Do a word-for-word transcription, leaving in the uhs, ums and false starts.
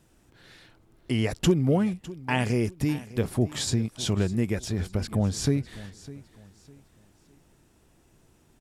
Et à tout de moins, arrêter de focusser sur le négatif, parce qu'on le sait,